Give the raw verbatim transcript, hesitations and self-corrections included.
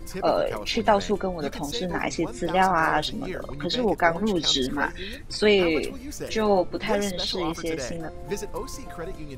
呃去到处跟我的同事拿一些资料啊什么的。可是我刚入职嘛，所以就不太认识一些新的